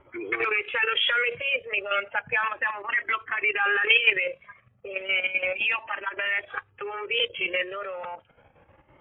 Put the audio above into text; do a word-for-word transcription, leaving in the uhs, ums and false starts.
dove c'è lo sciame non sappiamo, siamo pure bloccati dalla neve. E io ho parlato adesso con un vigile e loro